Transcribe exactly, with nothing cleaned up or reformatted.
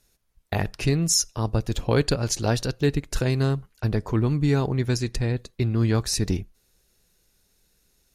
Atkins arbeitet heute als Leichtathletik-Trainer an der Columbia-Universität in New York City.